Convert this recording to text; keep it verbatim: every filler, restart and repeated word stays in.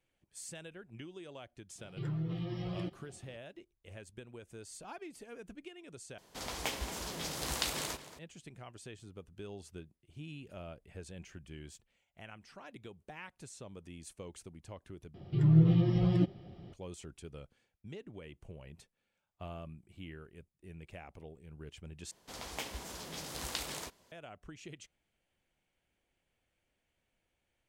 Senator, newly elected Senator uh, Chris Head has been with us I mean, at the beginning of the session. Interesting conversations about the bills that he uh, has introduced. And I'm trying to go back to some of these folks that we talked to at the closer to the midway point um, here at, in the Capitol in Richmond. And just, Ed, I appreciate you.